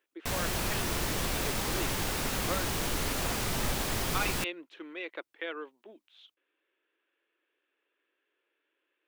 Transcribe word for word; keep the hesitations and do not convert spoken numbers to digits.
before I can I aim to make a pair of boots.